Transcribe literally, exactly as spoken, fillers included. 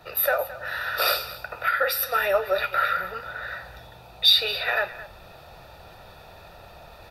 So, her smile lit up her room. She had